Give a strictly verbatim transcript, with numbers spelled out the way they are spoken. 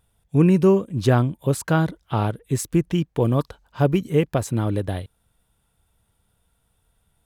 ᱩᱱᱤ ᱫᱚ ᱭᱟᱝ ᱚᱥᱠᱟᱨ ᱟᱨ ᱥᱯᱤᱛᱤ ᱯᱚᱱᱚᱛ ᱦᱟᱹᱵᱤᱡᱽ ᱮ ᱯᱟᱥᱱᱟᱣ ᱞᱮᱫᱟᱭ ᱾